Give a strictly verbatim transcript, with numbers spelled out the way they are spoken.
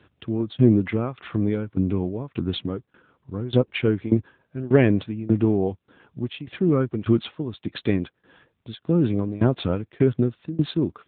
towards whom the draught from the open door wafted the smoke, rose up choking, and ran to the inner door, which he threw open to its fullest extent, disclosing on the outside a curtain of thin silk,